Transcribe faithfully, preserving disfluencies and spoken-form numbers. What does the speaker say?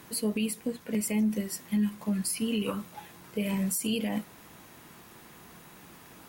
Los obispos presentes en los concilios de Ancira